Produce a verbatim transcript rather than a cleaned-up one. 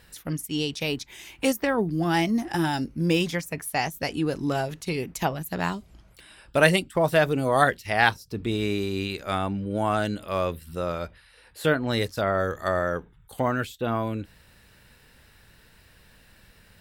from C H H. Is there one um, major success that you would love to tell us about? But I think twelfth Avenue Arts has to be um, one of the, certainly it's our, our cornerstone.